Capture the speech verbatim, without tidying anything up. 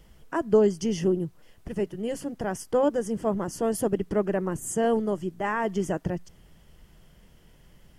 a dois de junho. O prefeito Nilson traz todas as informações sobre programação, novidades, atrativos.